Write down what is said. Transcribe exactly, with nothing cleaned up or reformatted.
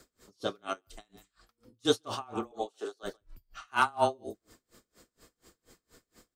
seven out of ten. Just the Hagoromo shit is like, how